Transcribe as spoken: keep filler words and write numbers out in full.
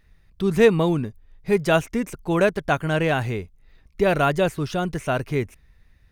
तुझे मौन हे जास्तीच कोड्यात टाकणारे आहे, त्या राजा सुशांत सारखेच.